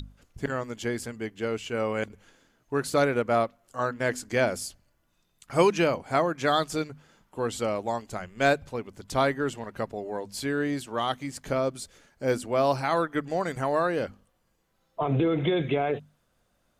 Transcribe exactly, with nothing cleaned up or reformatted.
here on the Jason Big Joe Show, and we're excited about our next guest. Hojo, Howard Johnson, of course, a longtime Met, played with the Tigers, won a couple of World Series, Rockies, Cubs as well. Howard, good morning. How are you? I'm doing good, guys.